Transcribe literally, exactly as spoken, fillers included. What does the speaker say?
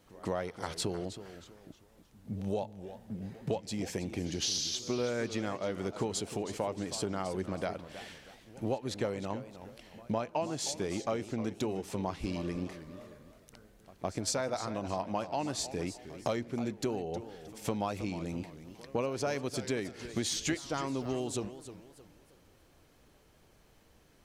great at all. What what do you think? And just splurging out over the course of forty-five minutes to an hour with my dad. What was going on? My honesty opened the door for my healing. I can say that hand on heart. My honesty opened the door for my healing. What I was able to do was strip down the walls of